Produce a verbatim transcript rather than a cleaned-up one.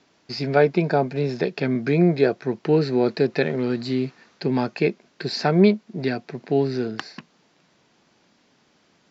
is inviting companies that can bring their proposed water technology to market to submit their proposals